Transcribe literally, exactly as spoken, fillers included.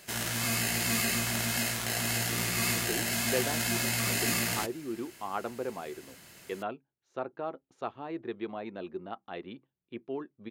ലഡാക്കിന് അരി ഒരു ആഡംബരമായിരുന്നു. എന്നാൽ സർക്കാർ സഹായദ്രവ്യമായി നൽകുന്ന അരി ഇപ്പോൾ